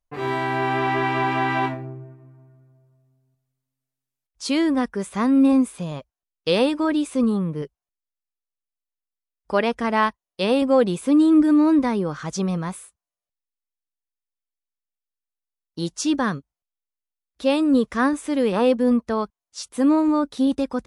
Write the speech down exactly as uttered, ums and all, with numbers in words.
中学さんねんせい、英語リスニング。これから英語リスニング問題を始めます。いちばん、県に関する英文と質問を聞いて答